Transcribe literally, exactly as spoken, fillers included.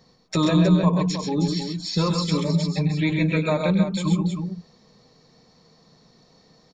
The London Public Schools serve students in pre-kindergarten through